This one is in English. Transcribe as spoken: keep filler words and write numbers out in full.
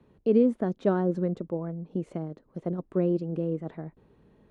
"It is that Giles Winterbourne," he said, with an upbraiding gaze at her.